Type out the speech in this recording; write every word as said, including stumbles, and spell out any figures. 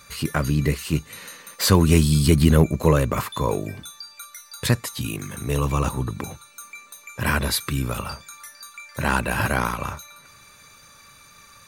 Vdechy a výdechy jsou její jedinou ukolébavkou. Předtím milovala hudbu. Ráda zpívala. Ráda hrála.